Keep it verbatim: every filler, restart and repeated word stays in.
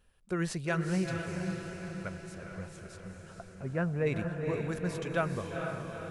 There is a young lady here, Clement said breathlessly. A young lady w- with Mister Dunbar.